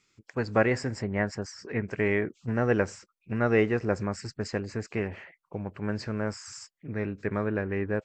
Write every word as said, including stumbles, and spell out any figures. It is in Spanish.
Pues varias enseñanzas, entre una de las, una de ellas, las más especiales, es que, como tú mencionas, del tema de la ley de